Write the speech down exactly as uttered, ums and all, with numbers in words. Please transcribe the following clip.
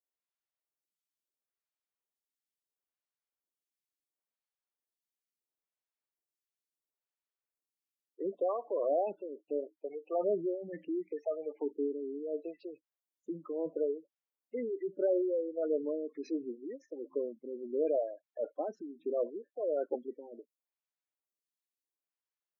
Então, pô, é assim, tô me planejando aqui, quem sabe no futuro aí a gente se encontra aí. E, e pra ir aí na Alemanha precisa de visto? Como brasileiro é, é fácil de tirar o visto ou é complicado?